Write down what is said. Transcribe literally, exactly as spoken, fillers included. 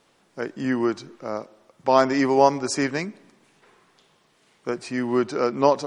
that you would uh, bind the evil one this evening, that you would uh, not